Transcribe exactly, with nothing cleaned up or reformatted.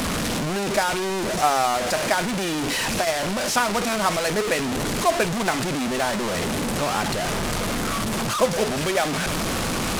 มีการจัดการที่ดีแต่สร้างวัฒนธรรมอะไรไม่เป็นก็เป็นผู้นำที่ดีไม่ได้ด้วยก็อาจจะผมพยายาม